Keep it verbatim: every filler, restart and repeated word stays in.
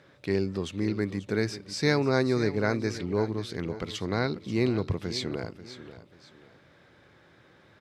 Que el dos mil veintitrés sea un año de grandes logros en lo personal y en lo profesional.